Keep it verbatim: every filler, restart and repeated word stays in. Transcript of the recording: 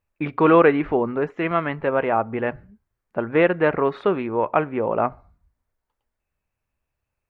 Il colore di fondo è estremamente variabile, dal verde al rosso vivo al viola.